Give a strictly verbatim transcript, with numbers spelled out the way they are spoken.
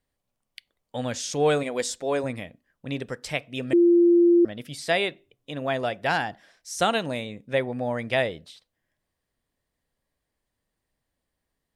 almost soiling it, we're spoiling it. We need to protect the American. If you say it in a way like that, suddenly they were more engaged.